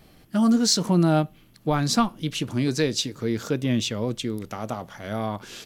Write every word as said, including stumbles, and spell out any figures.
然后那个时候呢，晚上一批朋友在一起可以喝点小酒打打牌啊，